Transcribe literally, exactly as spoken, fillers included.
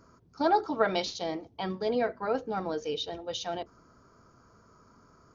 Clinical remission and linear growth normalization was shown at